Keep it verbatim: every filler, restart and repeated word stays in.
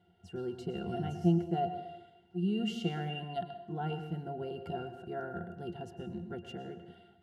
It's really two. And I think that you sharing life in the wake of your late husband, Richard,